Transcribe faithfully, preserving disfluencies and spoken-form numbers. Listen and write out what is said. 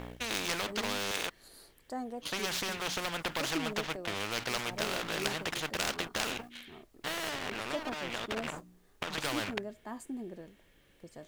y el otro eh, sigue siendo solamente parcialmente efectivo, o sea que la mitad de la gente que se trata y tal, eh, lo logra y la otra no, básicamente.